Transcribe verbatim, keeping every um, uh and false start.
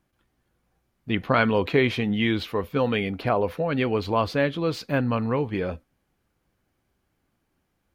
The prime location used for filming in California was Los Angeles and Monrovia.